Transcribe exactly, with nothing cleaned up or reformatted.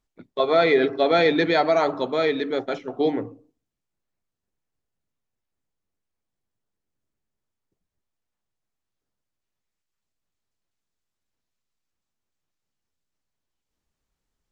القبائل القبائل ليبيا عبارة عن قبائل، ليبيا ما فيهاش حكومة.